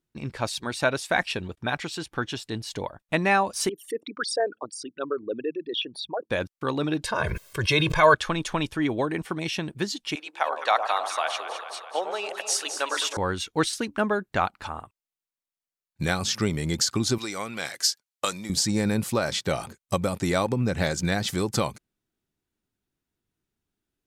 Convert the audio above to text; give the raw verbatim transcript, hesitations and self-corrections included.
in customer satisfaction with mattresses purchased in-store. And now, save fifty percent on Sleep Number limited edition smart beds for a limited time. For J D Power twenty twenty-three award information, visit j d power dot com slash awards. Only at Sleep Number stores or sleep number dot com. Now streaming exclusively on Max, a new C N N Flash doc about the album that has Nashville talking.